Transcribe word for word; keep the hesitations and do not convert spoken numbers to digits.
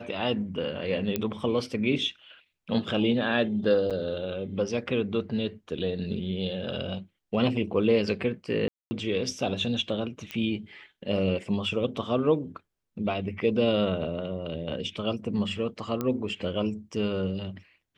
قاعد آه، يعني دوب خلصت جيش ومخليني قاعد آه، بذاكر الدوت نت لاني آه، وانا في الكليه ذاكرت جي اس علشان اشتغلت فيه آه، في مشروع التخرج. بعد كده آه، اشتغلت بمشروع التخرج واشتغلت